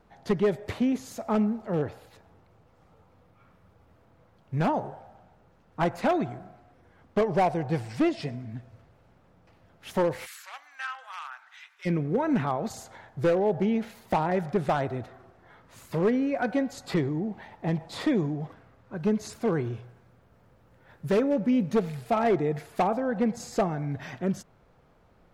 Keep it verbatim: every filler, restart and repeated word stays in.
to give peace on earth? No, I tell you, but rather division. For from now on, in one house there will be five divided, three against two, and two against three. They will be divided, father against son, and